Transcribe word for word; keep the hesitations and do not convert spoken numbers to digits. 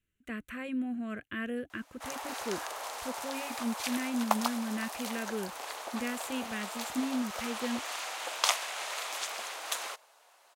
दाथाय महर आरो आखुथायफोरखौ थख'यै दिन्थिनाय नुनो मोनाखैब्लाबो गासै बाजिस्नि नुथायजों